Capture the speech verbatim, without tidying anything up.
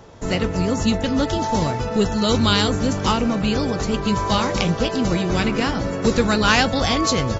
Set of wheels you've been looking for. With low miles, this automobile will take you far and get you where you want to go. With a reliable engine